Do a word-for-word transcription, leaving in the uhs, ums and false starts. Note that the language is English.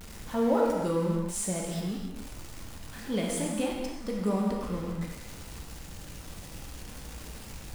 "I won't go," said he, "unless I get the gold cloak."